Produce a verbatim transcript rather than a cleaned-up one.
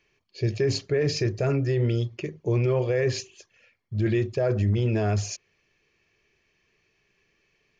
Cette espèce est endémique au nord-est de l'État du Minas.